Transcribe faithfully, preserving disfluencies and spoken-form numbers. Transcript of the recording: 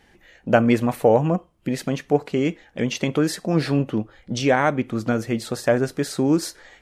da mesma forma, principalmente porque a gente tem todo esse conjunto de hábitos nas redes sociais das pessoas